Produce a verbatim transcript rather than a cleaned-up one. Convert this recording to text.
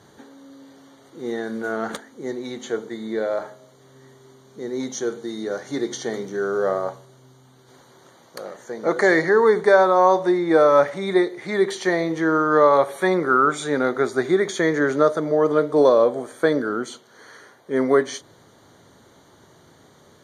in uh, in each of the uh, in each of the uh, heat exchanger uh, uh, fingers. Okay, here we've got all the uh, heat heat exchanger uh, fingers. You know, because the heat exchanger is nothing more than a glove with fingers in which